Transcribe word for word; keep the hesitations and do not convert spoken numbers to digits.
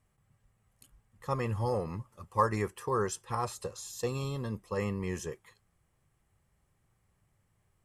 Coming home, a party of tourists passed us, singing and playing music.